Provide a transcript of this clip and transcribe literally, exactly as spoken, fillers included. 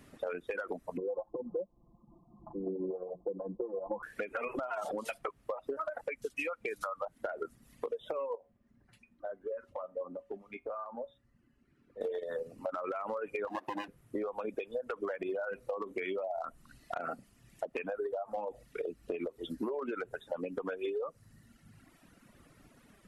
esa becera confundido bastante, y evidentemente, digamos, generar una, una preocupación, una expectativa que no, no es tal. Por eso, ayer cuando nos comunicábamos, eh, bueno, hablábamos de que íbamos, tener, íbamos teniendo claridad de todo lo que iba a, a tener, digamos, este, lo que incluye el estacionamiento medido,